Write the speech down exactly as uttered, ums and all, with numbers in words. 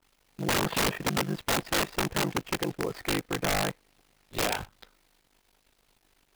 Well, if you do the dispensary, sometimes the chickens will escape or die. Yeah.